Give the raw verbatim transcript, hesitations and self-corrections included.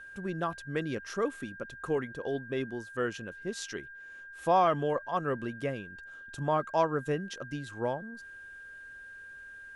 we not many a trophy, but according to old Mabel's version of history, far more honorably gained, to mark our revenge of these wrongs?